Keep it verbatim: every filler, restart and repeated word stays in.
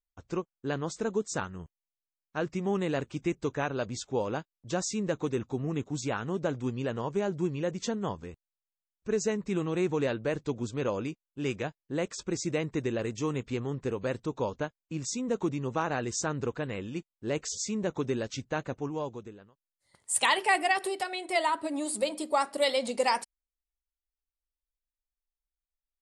quattro, la nostra Gozzano. Al timone l'architetto Carla Viscuola, già sindaco del comune cusiano dal duemilanove al duemiladiciannove. Presenti l'onorevole Alberto Gusmeroli, Lega, l'ex presidente della regione Piemonte Roberto Cota, il sindaco di Novara Alessandro Canelli, l'ex sindaco della città capoluogo della no. Scarica gratuitamente l'app News ventiquattro e leggi gratis.